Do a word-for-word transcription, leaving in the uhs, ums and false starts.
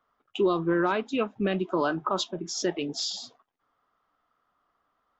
to a variety of medical and cosmetic settings.